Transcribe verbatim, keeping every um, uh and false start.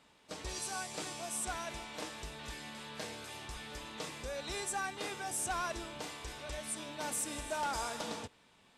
Feliz aniversário, feliz aniversário, cresci na cidade.